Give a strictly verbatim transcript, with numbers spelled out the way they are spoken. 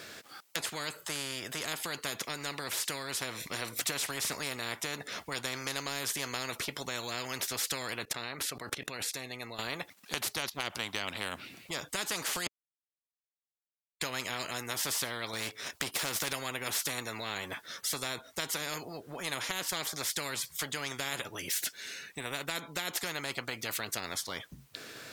it's worth the, the effort that a number of stores have, have just recently enacted, where they minimize the amount of people they allow into the store at a time, so where people are standing in line. It's that's happening down here. Yeah, that's increasing going out unnecessarily because they don't want to go stand in line. So that that's a you know hats off to the stores for doing that at least. You know that that that's going to make a big difference, honestly.